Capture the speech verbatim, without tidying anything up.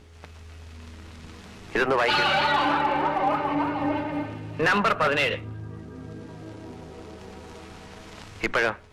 ഇതൊന്ന് വായിക്കാം. നമ്പർ പതിനേഴ്. ഇപ്പോഴോ?